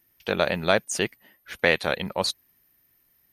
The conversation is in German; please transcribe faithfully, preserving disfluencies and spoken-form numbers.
Schriftsteller in Leipzig, später in Ost